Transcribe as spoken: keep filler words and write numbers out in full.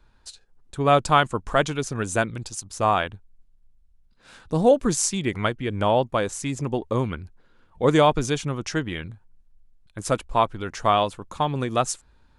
to allow time for prejudice and resentment to subside. The whole proceeding might be annulled by a seasonable omen, or the opposition of a tribune, and such popular trials were commonly less